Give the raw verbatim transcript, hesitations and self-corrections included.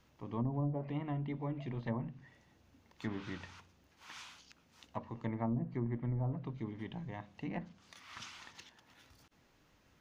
तो दोनों गुणा करते हैं ninety point zero seven cubic feet. आपको क्या निकालना है, क्यूबिक फीट में निकालना है, तो क्यूबिक फीट आ गया। ठीक है,